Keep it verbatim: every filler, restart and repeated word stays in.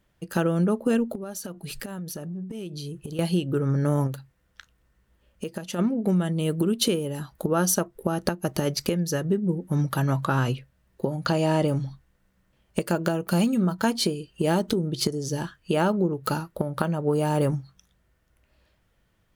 ekaronda oku erikubaasa kuhika aha mizabibu egi eri ahaiguru munonga. Ekacwamu kuguma neegurukyera kubaasa kukwata akataagi k'emizabibu omu kanwa kaayo kwonka yaremwa. Ekagarukaho enyuma kakye yatumbikiriza yaguruka kwonka nabwo yaremwa.